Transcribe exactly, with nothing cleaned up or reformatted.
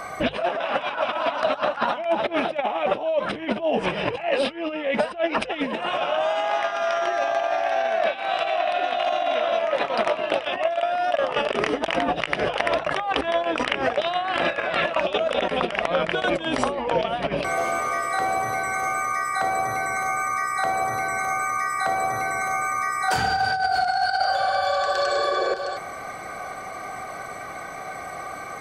Welcome to Hard Hog, people. That's really exciting.